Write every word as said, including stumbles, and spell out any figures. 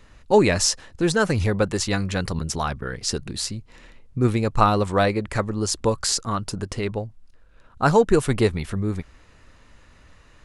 "Oh yes, there's nothing here but this young gentleman's library," said Lucy, moving a pile of ragged, coverless books onto the table. "I hope you'll forgive me for moving."